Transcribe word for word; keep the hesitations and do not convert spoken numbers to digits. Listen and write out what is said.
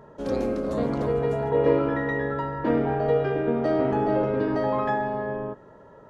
어떤 어, 그런